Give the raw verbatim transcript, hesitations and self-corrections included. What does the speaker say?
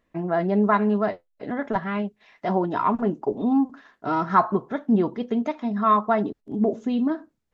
và nhân văn như vậy nó rất là hay. Tại hồi nhỏ mình cũng ờ, học được rất nhiều cái tính cách hay ho qua những bộ phim á.